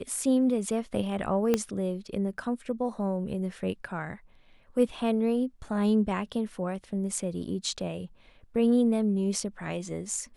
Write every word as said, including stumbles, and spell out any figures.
It seemed as if they had always lived in the comfortable home in the freight car, with Henry plying back and forth from the city each day, bringing them new surprises.